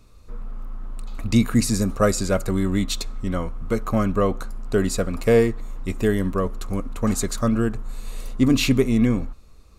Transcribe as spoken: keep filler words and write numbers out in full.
decreases in prices after we reached, you know, Bitcoin broke thirty-seven K, Ethereum broke twenty-six hundred, even Shiba Inu